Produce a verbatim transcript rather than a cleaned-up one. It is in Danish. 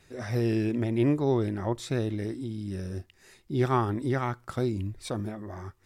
havde man indgået en aftale i øh, Iran-Irak-krigen, som var